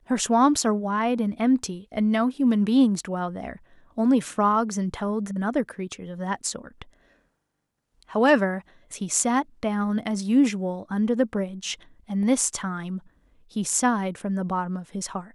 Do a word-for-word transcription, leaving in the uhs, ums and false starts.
Her swamps are wide and empty, and no human beings dwell there, only frogs and toads and other creatures of that sort. However, he sat down as usual under the bridge, and this time he sighed from the bottom of his heart.